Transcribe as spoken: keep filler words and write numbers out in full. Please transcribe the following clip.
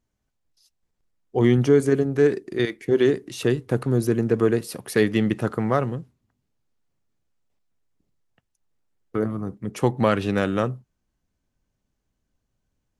Oyuncu özelinde e, Curry şey takım özelinde böyle çok sevdiğin bir takım var mı? Cleveland mı? Çok marjinal lan.